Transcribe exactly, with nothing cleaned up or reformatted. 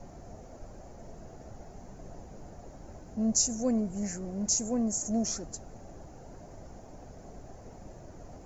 Ничего не вижу, ничего не слушать.